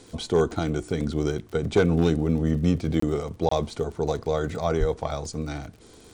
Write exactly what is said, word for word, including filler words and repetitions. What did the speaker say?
store kind of things with it, but generally when we need to do a blob store for like large audio files and that,